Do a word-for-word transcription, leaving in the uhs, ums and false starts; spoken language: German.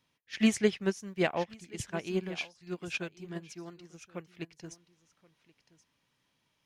Schließlich müssen wir auch die israelisch-syrische Dimension dieses Konfliktes